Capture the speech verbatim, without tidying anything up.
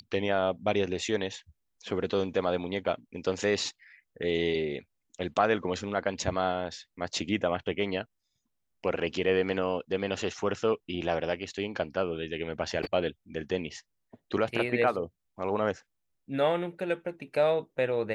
tenía varias lesiones, sobre todo en tema de muñeca. Entonces, eh, el pádel, como es en una cancha más, más chiquita, más pequeña, pues requiere de menos, de menos esfuerzo y la verdad que estoy encantado desde que me pasé al pádel del tenis. ¿Tú lo has Sí, de practicado alguna vez? No, nunca lo he practicado, pero de